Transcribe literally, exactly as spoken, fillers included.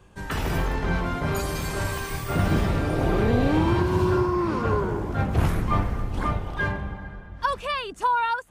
Okay, Tauros,